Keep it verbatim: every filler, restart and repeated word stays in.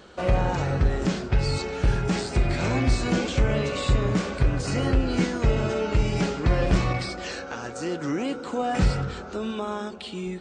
Request the mark you